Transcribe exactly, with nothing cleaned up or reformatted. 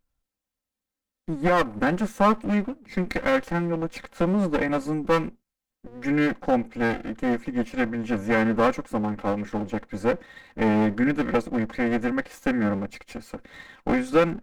Ya bence saat uygun çünkü erken yola çıktığımızda en azından günü komple keyifli geçirebileceğiz. Yani daha çok zaman kalmış olacak bize. Ee, günü de biraz uykuya yedirmek istemiyorum açıkçası. O yüzden